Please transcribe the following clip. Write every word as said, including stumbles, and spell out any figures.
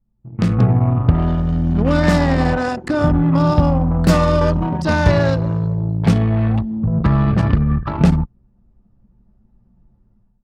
When I come home cold and tired,